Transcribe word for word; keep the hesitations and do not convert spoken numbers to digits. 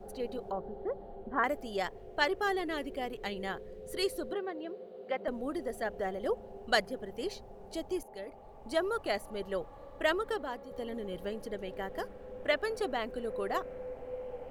administrative officer, భారతీయ పరిపాలనాధికారి అయిన శ్రీ సుబ్రహ్మణ్యం గత మూడు దశాబ్దాలలో మధ్యప్రదేశ్, ఛత్తీస్గఢ్, జమ్మూ కాశ్మీర్లో ప్రముఖ బాధ్యతలను నిర్వహించడమే కాక ప్రపంచ బ్యాంకులో కూడా